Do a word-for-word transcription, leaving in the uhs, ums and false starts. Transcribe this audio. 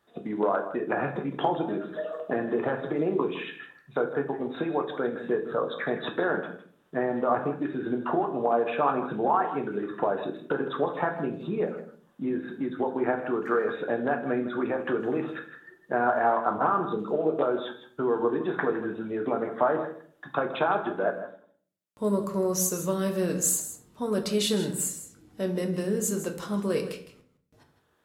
to be right, it has to be positive, and it has to be in English, so people can see what's being said, so it's transparent. And I think this is an important way of shining some light into these places. But it's what's happening here is, is what we have to address, and that means we have to enlist uh, our imams and all of those who are religious leaders in the Islamic faith to take charge of that. Holocaust survivors, politicians, and members of the public